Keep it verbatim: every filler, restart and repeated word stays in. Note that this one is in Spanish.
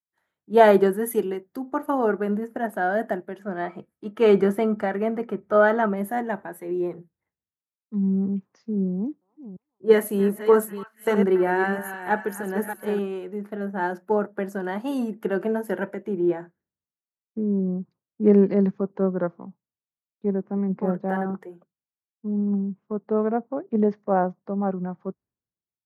Y a ellos decirle: "Tú, por favor, ven disfrazado de tal personaje", y que ellos se encarguen de que toda la mesa la pase bien. Mm, sí. Y así, pues, tendrías a personas, eh, disfrazadas por personaje y creo que no se repetiría. Sí. Y el el fotógrafo. Quiero también que haya Importante. un fotógrafo y les puedas tomar una foto